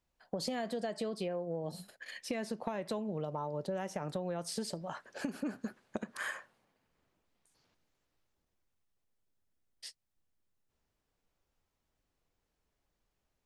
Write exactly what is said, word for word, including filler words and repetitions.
我现在就在纠结我，现在是快中午了嘛，我就在想中午要吃什么。